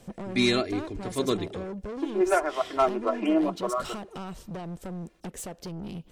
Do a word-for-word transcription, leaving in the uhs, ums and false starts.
برأيكم. تفضل دكتور. بسم الله الرحمن الرحيم. I just cut off them from accepting me.